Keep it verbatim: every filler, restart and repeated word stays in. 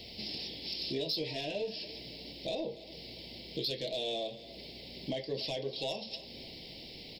We also have, oh, looks like a uh, microfiber cloth.